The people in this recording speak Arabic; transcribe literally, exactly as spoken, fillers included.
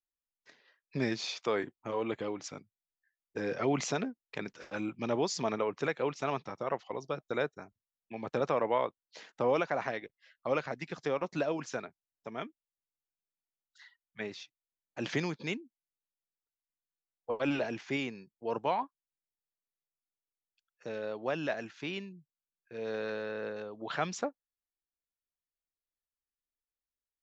ماشي طيب، هقول لك اول سنه. آه، اول سنه كانت ال- ما انا بص، ما انا لو قلت لك اول سنه ما انت هتعرف خلاص بقى الثلاثه. هم ثلاثه ورا بعض. طب اقول لك على حاجه، هقول لك هديك اختيارات لاول سنه. تمام. ماشي. ألفين واثنين ولا ألفين وأربعة آه، ولا ألفين وخمسة